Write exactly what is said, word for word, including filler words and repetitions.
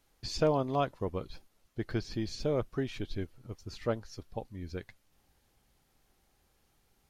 He's so unlike Robert because he's so appreciative of the strengths of pop music.